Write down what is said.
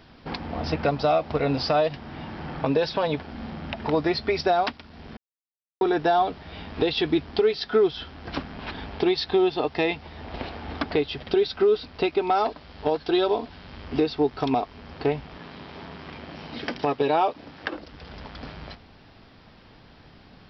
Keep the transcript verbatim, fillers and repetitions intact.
Once it comes out, put it on the side. On this one, you pull this piece down, pull it down. There should be three screws. Three screws, okay. Okay, three screws. Take them out, all three of them. This will come out, okay. Pop it out.